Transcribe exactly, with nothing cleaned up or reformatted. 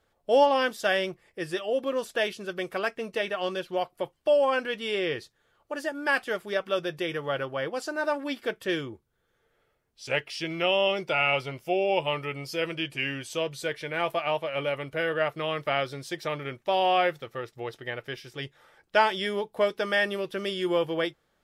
All I'm saying is the orbital stations have been collecting data on this rock for four hundred years. What does it matter if we upload the data right away? What's another week or two? Section nine thousand four hundred seventy-two, subsection Alpha Alpha eleven, paragraph nine thousand six hundred five, the first voice began officiously. Don't you quote the manual to me, you overweight.